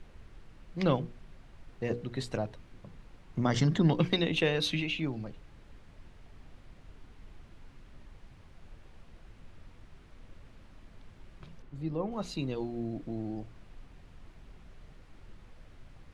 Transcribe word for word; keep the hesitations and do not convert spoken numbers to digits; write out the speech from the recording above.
Não. É, do que se trata? Imagino que o nome, né, já é sugestivo, mas. Vilão, assim, né? O, o...